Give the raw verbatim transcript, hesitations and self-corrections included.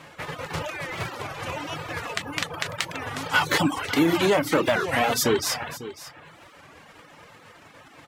Oh, come on, dude. You gotta throw better passes.